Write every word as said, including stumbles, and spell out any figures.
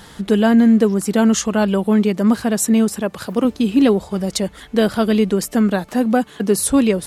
عبدالله نن د وزیرانو شورا له غونډې د مخه رسنیو سره په خبرو کې هیله وښوده چې د ښاغلي دوستم راتګ به د سولې او